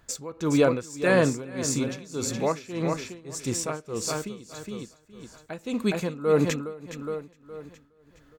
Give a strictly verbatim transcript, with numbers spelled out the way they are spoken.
So what do we understand when we see Jesus washing his disciples' feet? I think we can learn to